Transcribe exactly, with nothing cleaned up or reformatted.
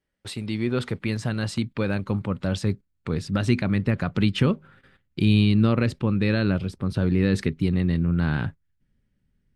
los individuos que piensan así puedan comportarse, pues básicamente a capricho y no responder a las responsabilidades que tienen en una,